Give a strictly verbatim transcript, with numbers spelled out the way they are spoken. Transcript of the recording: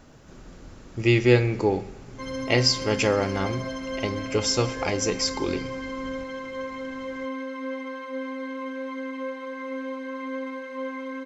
Vivien Goh, S Rajaratnam and Joseph Isaac Schooling.